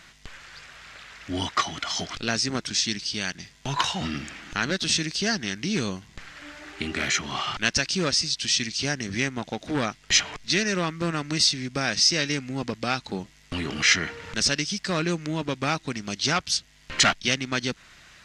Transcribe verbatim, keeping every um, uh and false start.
lazima tushirikiane. Ambia tushirikiane, ndio. Natakiwa sisi tushirikiane vyema kwa kuwa general ambaye unamwishi vibaya si aliyemuua babako. Na sadikika waliomuua babako ni majaps, yani majap